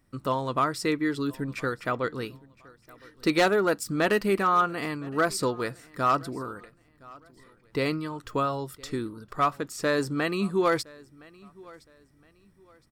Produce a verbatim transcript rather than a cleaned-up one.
with all of Our Savior's Lutheran Church, Albert Lea. Together, let's meditate on and wrestle with God's Word. Daniel twelve two. The prophet says, "Many who are